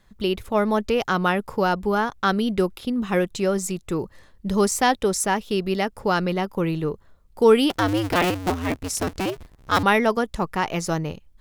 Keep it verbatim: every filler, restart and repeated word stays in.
প্লেটফৰ্মতে আমাৰ খোৱা বোৱা আমি দক্ষিণ ভাৰতীয় যিটো ধোচা টোচা সেইবিলাক খোৱা মেলা কৰিলোঁ কৰি আমি গাড়ীত বহাৰ পিছতে আমাৰ লগত থকা এজনে